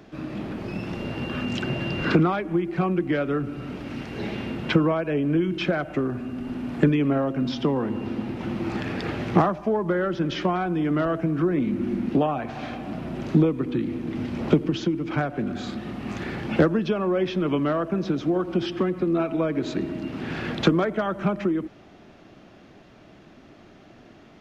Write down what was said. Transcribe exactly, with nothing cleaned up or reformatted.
Tonight we come together to write a new chapter in the American story. Our forebears enshrined the American dream, life, liberty, the pursuit of happiness. Every generation of Americans has worked to strengthen that legacy, to make our country a